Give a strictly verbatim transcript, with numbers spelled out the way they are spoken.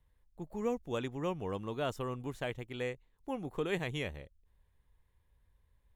কুকুৰৰ পোৱালিবোৰৰ মৰমলগা আচৰণবোৰ চাই থাকিলে মোৰ মুখলৈ হাঁহি আহে।